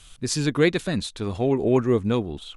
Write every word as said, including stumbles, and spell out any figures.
This is a great offence to the whole order of nobles.